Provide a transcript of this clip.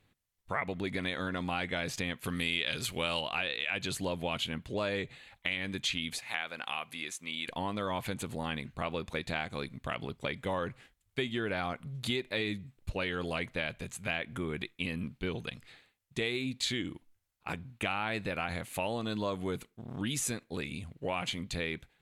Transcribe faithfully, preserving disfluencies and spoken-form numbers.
probably going to earn a my guy stamp from me as well. I, I just love watching him play, and the Chiefs have an obvious need on their offensive line. He can probably play tackle. He can probably play guard. Figure it out. Get a player like that that's that good in building. Day two, a guy that I have fallen in love with recently watching tape,